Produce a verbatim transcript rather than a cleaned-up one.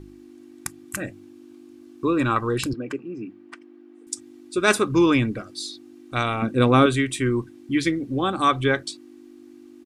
Hey, Boolean operations make it easy. So that's what Boolean does. Uh, it allows you to, using one object,